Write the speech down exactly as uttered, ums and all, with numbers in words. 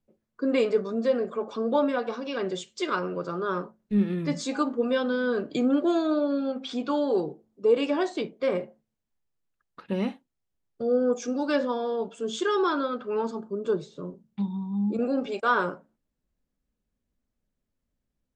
근데 인제 문제는 그걸 광범위하게 하기가 인제 쉽지가 않은 거잖아. 근데 음음. 지금 보면은 인공비도 내리게 할 수 있대. 그래? 어 중국에서 무슨 실험하는 동영상 본 적 있어. 어. 인공비가